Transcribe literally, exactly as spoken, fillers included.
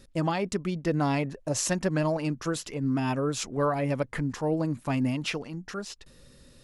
Am I to be denied a sentimental interest in matters where I have a controlling financial interest?